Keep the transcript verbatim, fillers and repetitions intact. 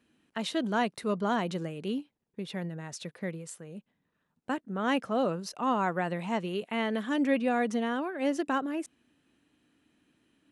"I should like to oblige a lady," returned the master courteously, "but my clothes are rather heavy, and a hundred yards an hour is about my